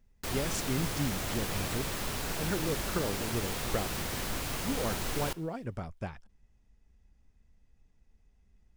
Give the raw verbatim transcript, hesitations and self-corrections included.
Yes, indeed, Jill answered, and her lip curled a little proudly. You are quite right about that.